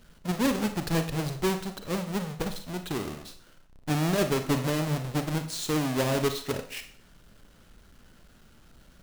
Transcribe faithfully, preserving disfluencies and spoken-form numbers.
The great architect has built it of the best materials, and never could man have given it so wide a stretch.